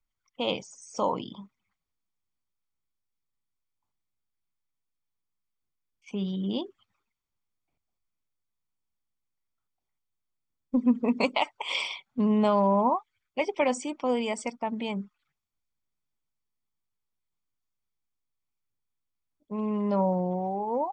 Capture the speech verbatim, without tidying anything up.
¿Qué soy? Sí. No. Oye, pero sí podría ser también. No.